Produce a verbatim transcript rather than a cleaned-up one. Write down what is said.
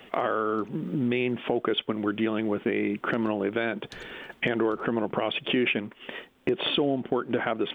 our main focus when we're dealing with a criminal event and or a criminal prosecution. It's so important to have this